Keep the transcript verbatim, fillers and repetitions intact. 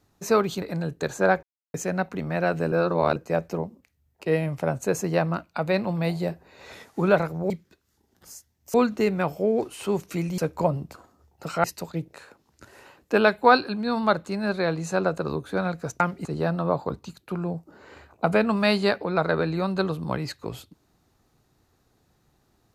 Se origina en la tercera escena primera del héroe al teatro, que en francés se llama Aven Omeya ou la République Paul de Mérou sous Philippe segundo, drama histórico, de la cual el mismo Martínez realiza la traducción al castellano y castellano bajo el título Aven Omeya o la rebelión de los moriscos.